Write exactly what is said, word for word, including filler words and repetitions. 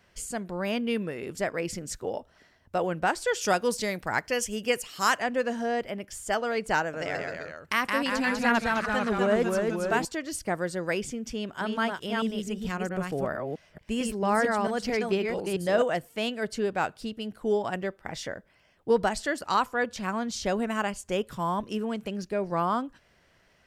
some brand new moves at racing school. But when Buster struggles during practice, he gets hot under the hood and accelerates out of there. there. After, After he turns down a path in the woods, woods, woods, Buster discovers a racing team unlike any he's encountered before. These, These large military vehicles know a thing or two about keeping cool under pressure. Will Buster's off-road challenge show him how to stay calm even when things go wrong?